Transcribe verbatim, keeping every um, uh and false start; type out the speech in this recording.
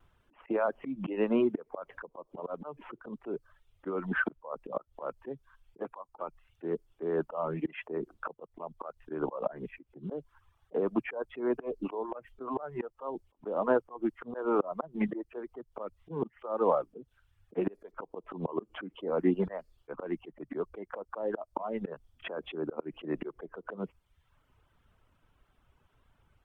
siyasi geleneği de parti kapatmalardan sıkıntı görmüş bir parti AK Parti. Refah Partisi e, daha önce işte kapatılan partileri var aynı şekilde. E, bu çerçevede zorlaştırılan yasal ve anayasal hükümlere rağmen Milliyetçi Hareket Partisi'nin ısrarı vardı. H D P kapatılmalı, Türkiye aleyhine hareket ediyor. P K K ile aynı çerçevede hareket ediyor. P K K'nın